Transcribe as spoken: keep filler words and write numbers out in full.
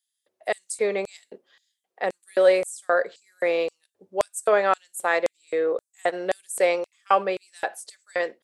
and tuning in and really start hearing what's going on inside of you and noticing how maybe that's different